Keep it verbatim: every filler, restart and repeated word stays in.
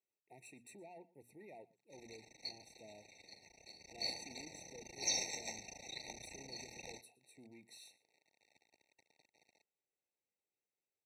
actually two out or three out over the last, uh, last two weeks, but this has been an extremely difficult two weeks.